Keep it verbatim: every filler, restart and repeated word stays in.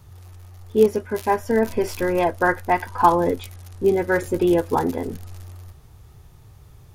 He is a Professor of History at Birkbeck College, University of London.